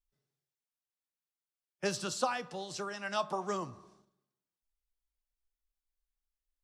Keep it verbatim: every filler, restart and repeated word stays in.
His disciples are in an upper room.